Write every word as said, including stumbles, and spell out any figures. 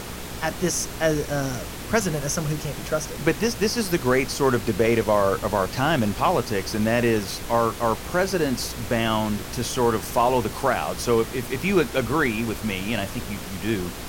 at this as uh, president as someone who can't be trusted. But this this is the great sort of debate of our of our time in politics, and that is, are are presidents bound to sort of follow the crowd? So if, if, if you agree with me, and I think you, you do,